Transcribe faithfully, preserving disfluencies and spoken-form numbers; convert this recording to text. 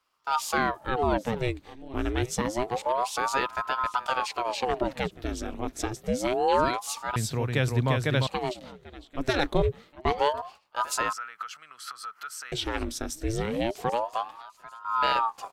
Vissza amúgy pedig majdnem egy százalékos mínusz, ezért vetemlik a kereskedésének kétezer-hatszáztizennyolc forintról kezdi ma a kereskedés. A Telekom pedig egy százalékos mínusz hozott össze és háromszáztizenhét forinton ment.